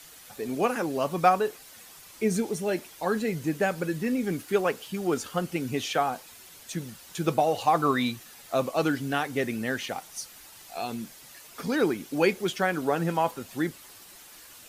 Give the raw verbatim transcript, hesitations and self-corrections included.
And what I love about it is it was like R J did that, but it didn't even feel like he was hunting his shot to to the ball hoggery of others not getting their shots. Um, clearly, Wake was trying to run him off the three